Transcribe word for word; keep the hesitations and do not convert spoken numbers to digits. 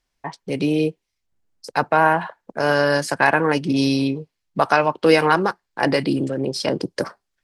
Jadi apa, eee, sekarang lagi bakal waktu yang lama ada di Indonesia gitu.